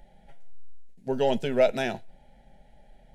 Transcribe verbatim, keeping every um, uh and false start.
we're going through right now.